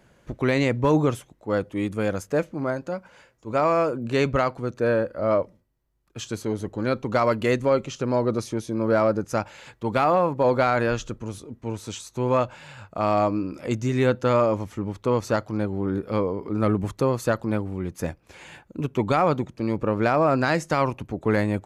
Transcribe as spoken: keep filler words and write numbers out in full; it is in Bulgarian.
поколение българско, което идва и расте в момента, тогава гей браковете а, ще се узаконят, тогава гей двойки ще могат да си осиновяват деца. Тогава в България ще просъществува а, идилията в любовта във всяко негово, а, на любовта във всяко негово лице. До тогава, докато ни управлява най-старото поколение,